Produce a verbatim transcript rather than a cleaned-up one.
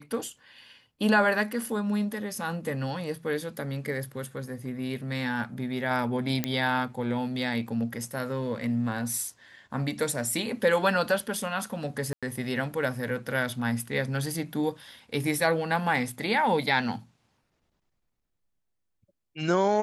proyectos. Y la verdad que fue muy interesante, ¿no? Y es por eso también que después pues decidí irme a vivir a Bolivia, Colombia y como que he estado en más ámbitos así. Pero bueno, otras personas como que se decidieron por hacer otras maestrías. No sé si tú hiciste alguna maestría o ya no. No,